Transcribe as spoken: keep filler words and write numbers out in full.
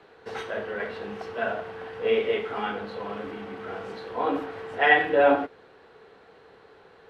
that directions, uh, A, A prime and so on, and B, B prime and so on. And uh,